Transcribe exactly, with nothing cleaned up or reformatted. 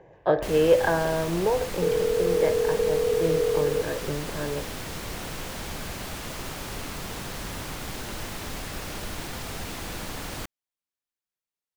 Okay, uh, most interesting that I have seen on the internet.